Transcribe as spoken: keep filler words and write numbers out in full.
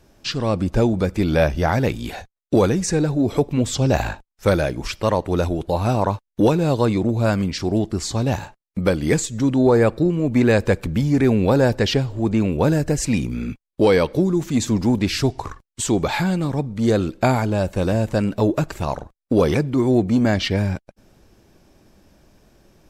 يشرى بتوبة الله عليه، وليس له حكم الصلاة، فلا يشترط له طهارة ولا غيرها من شروط الصلاة، بل يسجد ويقوم بلا تكبير ولا تشهد ولا تسليم، ويقول في سجود الشكر: سبحان ربي الأعلى ثلاثا أو أكثر، ويدعو بما شاء.